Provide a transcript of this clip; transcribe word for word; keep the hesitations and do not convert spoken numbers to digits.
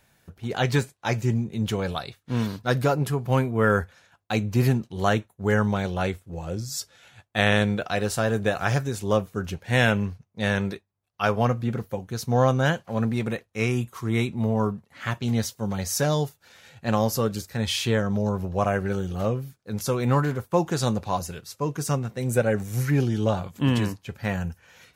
I just, I didn't enjoy life. Mm. I'd gotten to a point where I didn't like where my life was. And I decided that I have this love for Japan and I want to be able to focus more on that. I want to be able to, A, create more happiness for myself and also just kind of share more of what I really love. And so in order to focus on the positives, focus on the things that I really love, which mm. is Japan,